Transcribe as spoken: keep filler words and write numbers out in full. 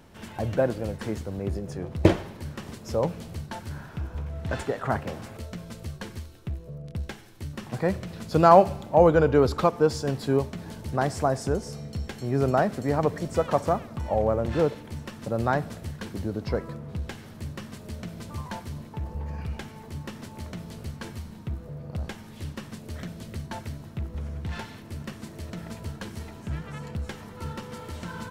I bet it's gonna taste amazing too. So, let's get cracking. Okay, so now all we're gonna do is cut this into nice slices. You use a knife. If you have a pizza cutter, all well and good, but a knife will do the trick.